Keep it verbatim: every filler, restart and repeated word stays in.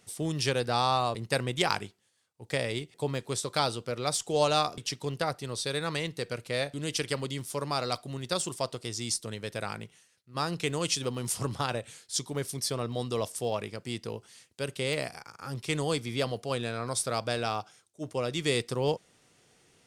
fungere da intermediari. Ok? Come questo caso per la scuola, ci contattino serenamente, perché noi cerchiamo di informare la comunità sul fatto che esistono i veterani, ma anche noi ci dobbiamo informare su come funziona il mondo là fuori, capito? Perché anche noi viviamo poi nella nostra bella cupola di vetro